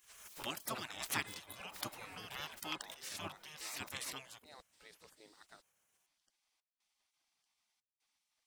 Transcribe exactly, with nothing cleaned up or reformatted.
বর্তমানে চারটি গুরুত্বপূর্ণ রেলপথ সাথে সংযুক্ত।